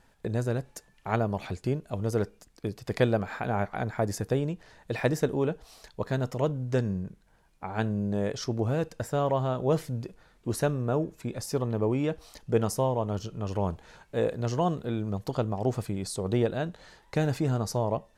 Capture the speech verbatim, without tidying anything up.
نزلت على مرحلتين أو نزلت تتكلم عن حادثتين. الحادثة الأولى وكانت ردا عن شبهات أثارها وفد يسموا في السيرة النبوية بنصارى نجران. نجران المنطقة المعروفة في السعودية الآن كان فيها نصارى